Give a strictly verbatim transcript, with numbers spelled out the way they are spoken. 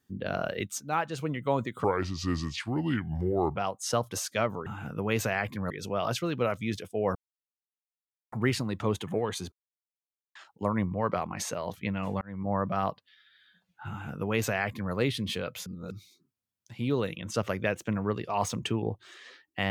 Uh, it's not just when you're going through crises, it's really more about self-discovery, uh, the ways I act in as well. That's really what I've used it for. Recently, post-divorce, is learning more about myself, you know, learning more about uh, the ways I act in relationships and the healing and stuff like that. It's been a really awesome tool.